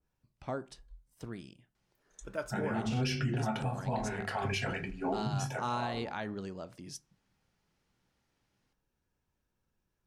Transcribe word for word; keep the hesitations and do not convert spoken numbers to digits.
Part three. But that's Eine andere Spielart afroamerikanischer Religion uh, ist der I, I really love these